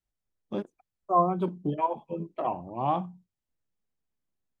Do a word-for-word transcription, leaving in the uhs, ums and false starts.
昏倒那就不要昏倒啊。